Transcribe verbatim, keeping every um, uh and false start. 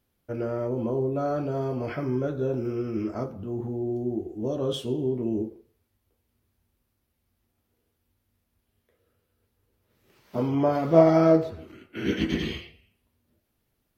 ومولانا محمدا عبده ورسوله أما بعد